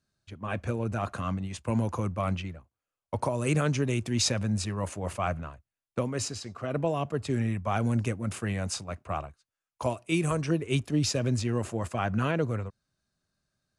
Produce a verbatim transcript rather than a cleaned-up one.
at my pillow dot com and use promo code Bongino. Or call eight hundred, eight three seven, zero four five nine. Don't miss this incredible opportunity to buy one, get one free on select products. Call eight hundred, eight three seven, zero four five nine or go to the